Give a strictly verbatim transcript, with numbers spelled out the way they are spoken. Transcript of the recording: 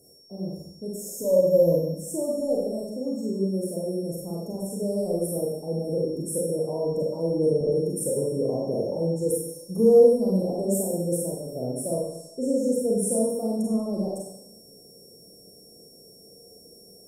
Oh, it's so good. So good. And I told you when we were starting this podcast today, I was like, I know that we could sit here all day. I literally could sit with you all day. I'm just glowing on the other side of this microphone. So this has just been so fun, Tom. I got to